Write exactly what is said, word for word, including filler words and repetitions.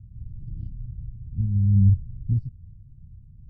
Um, this